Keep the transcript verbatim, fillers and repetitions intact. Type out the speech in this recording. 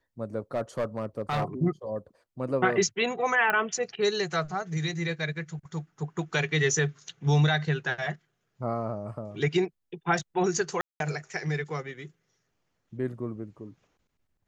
मतलब cut shot मारता था, हाँ शॉट, हाँ, मतलब स्पिन को मैं आराम से खेल लेता था, धीरे धीरे करके, ठुक ठुक ठुक ठुक करके, जैसे बुमराह खेलता है। हाँ हाँ हाँ। लेकिन फास्ट बॉल से थोड़ा डर लगता है मेरे को अभी भी। बिल्कुल बिल्कुल।